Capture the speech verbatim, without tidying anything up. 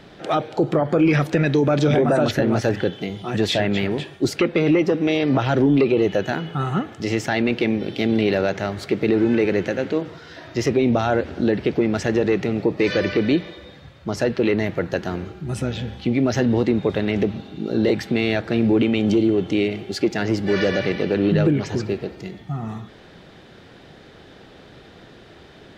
आपको प्रॉपरली हफ्ते में दो बार जो है मसाज मसाज करते हैं। अच्छा, जो साई में वो उसके पहले जब मैं बाहर रूम लेके रहता था, जैसे साई में कैम कैम नहीं लगा था, उसके पहले रूम लेके रहता था, तो जैसे कहीं बाहर लड़के कोई मसाजर रहते हैं उनको पे करके भी मसाज तो लेना ही पड़ता था हमें मसाज, क्योंकि मसाज बहुत इंपॉर्टेंट है। तो लेग्स में या कहीं बॉडी में इंजरी होती है उसके चांसेस बहुत ज़्यादा रहते हैं अगर विदाउट मसाज के करते हैं।